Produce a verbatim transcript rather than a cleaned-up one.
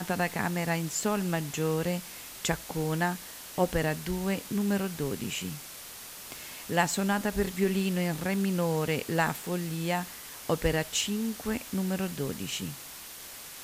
da camera in sol maggiore, Ciaccona, opera due, numero dodici. La sonata per violino in re minore, La Follia, opera cinque, numero dodici.